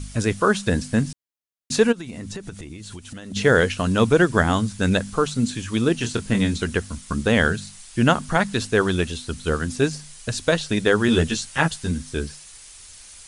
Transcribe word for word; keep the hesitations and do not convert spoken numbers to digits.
As a first instance, consider the antipathies which men cherish on no better grounds than that persons whose religious opinions are different from theirs do not practice their religious observances, especially their religious abstinences.